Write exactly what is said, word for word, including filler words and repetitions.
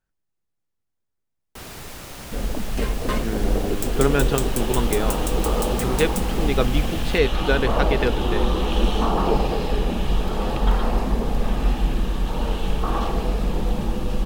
음, 그러면 전 궁금한 게요. 김대국 총리가 미국채에 투자를 하게 되었는데